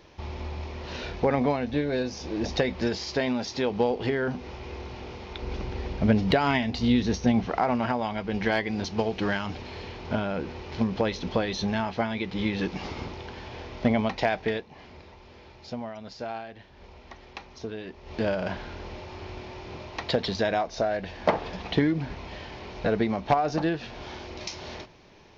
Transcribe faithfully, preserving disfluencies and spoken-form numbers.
What I'm going to do is, is take this stainless steel bolt here. I've been dying to use this thing for I don't know how long. I've been dragging this bolt around uh, from place to place, and now I finally get to use it. I think I'm going to tap it somewhere on the side so that it uh, touches that outside tube. That'll be my positive.